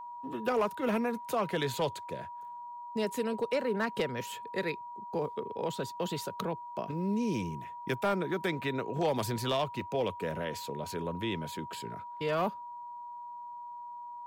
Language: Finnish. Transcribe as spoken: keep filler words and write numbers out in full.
jalat, kyllähän ne nyt saakeli sotkee. Niin, että siinä on eri näkemys eri osissa kroppaa. Niin. Ja tämän jotenkin huomasin sillä Aki Polkee reissulla silloin viime syksynä. Joo.